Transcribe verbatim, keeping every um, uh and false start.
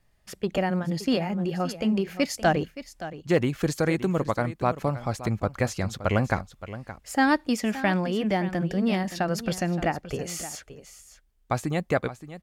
Pikiran manusia di hosting di Feedstory. Jadi, Feedstory itu merupakan platform hosting podcast yang super lengkap. Sangat user-friendly dan tentunya seratus persen gratis. Pastinya tiap